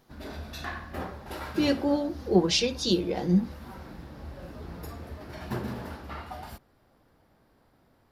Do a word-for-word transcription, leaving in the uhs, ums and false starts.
预估五十几人。